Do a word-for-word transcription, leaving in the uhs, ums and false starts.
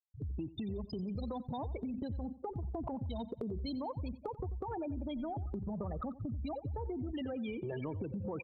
C'est sûr, chez Maisons d'Enfance, ils te font cent pour cent confiance et le paiement, c'est cent pour cent à la livraison. Et pendant la construction, pas de double loyer. L'agence la plus proche.